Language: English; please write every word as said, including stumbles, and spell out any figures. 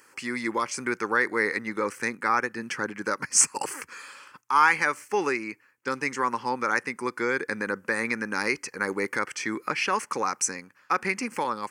You, you watch them do it the right way, and you go, thank God I didn't try to do that myself. I have fully done things around the home that I think look good, and then a bang in the night, and I wake up to a shelf collapsing, a painting falling off